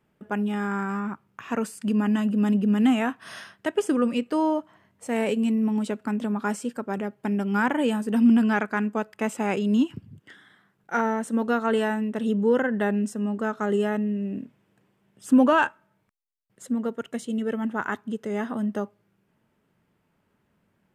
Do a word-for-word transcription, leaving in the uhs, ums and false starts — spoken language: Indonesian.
depannya harus gimana gimana gimana ya. Tapi sebelum itu saya ingin mengucapkan terima kasih kepada pendengar yang sudah mendengarkan podcast saya ini. Uh, semoga kalian terhibur dan semoga kalian semoga semoga podcast ini bermanfaat gitu ya untuk